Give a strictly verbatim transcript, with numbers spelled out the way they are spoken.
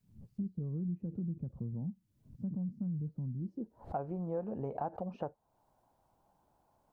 six rue du Château des Quatre Vents, cinquante-cinq deux cent dix à Vigneulles-les-Hattonchâteaux.